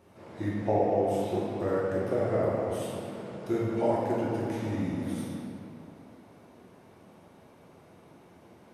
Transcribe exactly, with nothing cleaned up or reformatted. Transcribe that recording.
He paused, looked back at the house, then pocketed the keys.